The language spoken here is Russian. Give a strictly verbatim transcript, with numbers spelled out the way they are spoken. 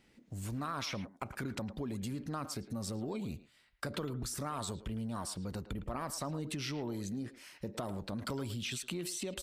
в нашем открытом поле девятнадцать нозологий, которых бы сразу применялся бы этот препарат. Самые тяжелые из них — это вот онкологические все